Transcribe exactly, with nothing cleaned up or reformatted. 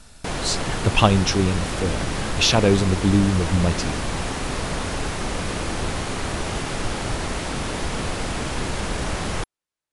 The pine tree and the fir, the shadows and the gloom of mighty falls.